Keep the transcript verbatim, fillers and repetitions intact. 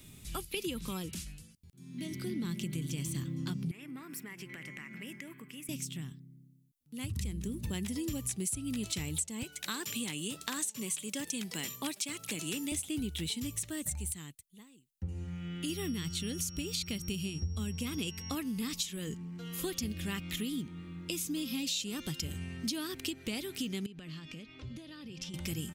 और video call बिल्कुल माँ के दिल जैसा। अब नए मॉम्स मैजिक बटर पैक में दो cookies extra. Like Chandu, wondering what's missing in your child's diet? आप भी आइए ask nestle dot in पर और चैट करिए नेस्ले न्यूट्रिशन एक्सपर्ट्स के साथ लाइव। ईरा नेचुरल्स पेश करते हैं ऑर्गेनिक और natural foot and crack cream. इसमें है शिया बटर जो आपके पैरों की नमी बढ़ाकर दरारें ठीक करे।